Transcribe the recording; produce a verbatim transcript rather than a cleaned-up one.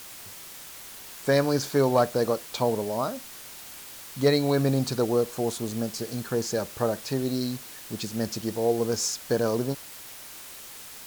Families feel like they got told a lie. Getting women into the workforce was meant to increase our productivity, which is meant to give all of us better living.